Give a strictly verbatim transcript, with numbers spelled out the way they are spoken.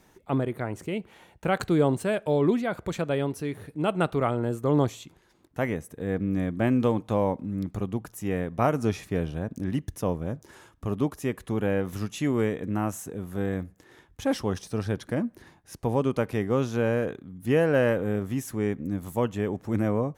amerykańskiej, traktujące o ludziach posiadających nadnaturalne zdolności. Tak jest. Będą to produkcje bardzo świeże, lipcowe, produkcje, które wrzuciły nas w przeszłość troszeczkę z powodu takiego, że wiele Wisły w wodzie upłynęło